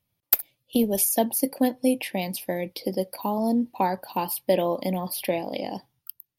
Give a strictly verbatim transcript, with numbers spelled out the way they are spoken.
He was subsequently transferred to the Colin Park Hospital in Australia.